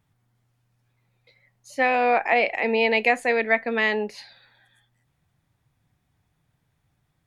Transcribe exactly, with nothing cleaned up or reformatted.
So I I mean, I guess I would recommend